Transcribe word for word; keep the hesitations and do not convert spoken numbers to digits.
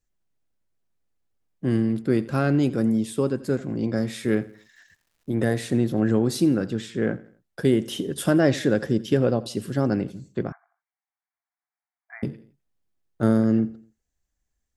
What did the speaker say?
嗯，对，它那个你说的这种应该是，应该是那种柔性的，就是可以贴穿戴式的，可以贴合到皮肤上的那种，对吧？嗯，